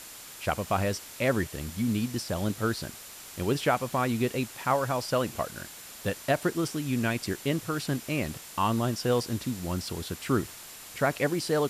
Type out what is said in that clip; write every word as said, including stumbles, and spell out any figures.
Shopify has everything you need to sell in person. And with Shopify, you get a powerhouse selling partner that effortlessly unites your in-person and online sales into one source of truth. Track every sale